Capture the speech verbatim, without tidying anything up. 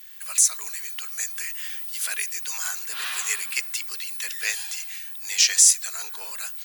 Al salone eventualmente gli farete domande per vedere che tipo di interventi necessitano ancora.